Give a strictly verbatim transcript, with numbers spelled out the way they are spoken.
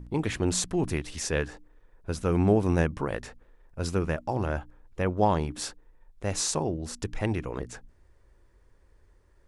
Englishmen sported, he said, as though more than their bread, as though their honour, their wives, their souls depended on it.